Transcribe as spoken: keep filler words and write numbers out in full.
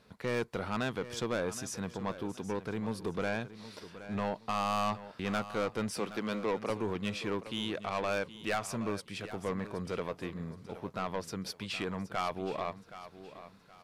Také trhané vepřové, jestli si nepamatuju, to bylo tedy moc dobré. No a jinak ten sortiment byl opravdu hodně široký, ale já jsem byl spíš jako velmi konzervativní. Ochutnával jsem spíš jenom kávu a